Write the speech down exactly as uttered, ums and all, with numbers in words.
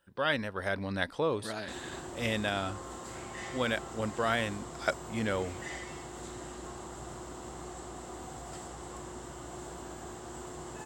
Brian never had one that close. Right. And uh, when when Brian, you know,